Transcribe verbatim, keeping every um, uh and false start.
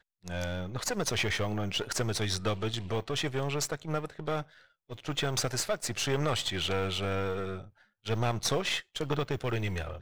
no chcemy coś osiągnąć, chcemy coś zdobyć, bo to się wiąże z takim nawet chyba odczuciem satysfakcji, przyjemności, że, że, że mam coś, czego do tej pory nie miałem.